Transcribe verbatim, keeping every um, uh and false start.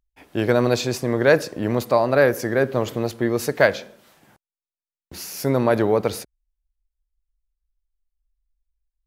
И когда мы начали с ним играть, ему стало нравиться играть, потому что у нас появился кач с сыном Мадди Уотерса.